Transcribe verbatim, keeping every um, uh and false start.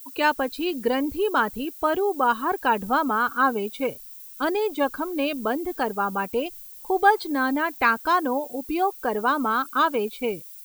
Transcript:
મૂક્યા પછી ગ્રંથિમાંથી પરુ બહાર કાઢવામાં આવે છે અને જખમને બંધ કરવા માટે ખૂબ જ નાના ટાંકાનો ઉપયોગ કરવામાં આવે છે.